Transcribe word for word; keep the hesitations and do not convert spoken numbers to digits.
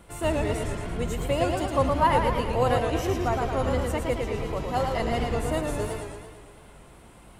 Service, which failed to comply with the order issued by the Permanent Secretary for Health and Medical Services